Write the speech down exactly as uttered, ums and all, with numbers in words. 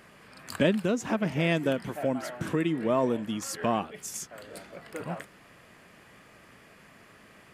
Ben does have a hand that performs pretty well in these spots.